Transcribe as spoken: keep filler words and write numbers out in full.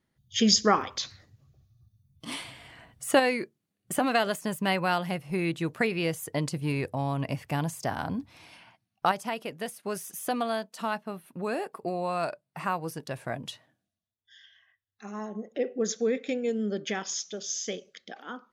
she's right. So some of our listeners may well have heard your previous interview on Afghanistan. I take it this was similar type of work, or how was it different? Um, it was working in the justice sector.